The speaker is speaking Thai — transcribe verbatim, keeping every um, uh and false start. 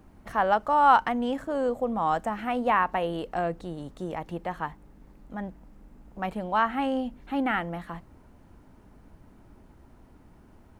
ค่ะแล้วก็อันนี้คือคุณหมอจะให้ยาไปเอ่อกี่กี่อาทิตย์อะคะมันหมายถึงว่าให้ให้นานไหมคะ